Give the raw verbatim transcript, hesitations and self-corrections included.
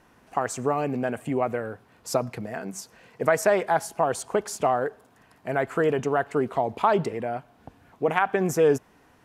parse run, and then a few other subcommands. If I say sparse quick start, and I create a directory called PyData, what happens is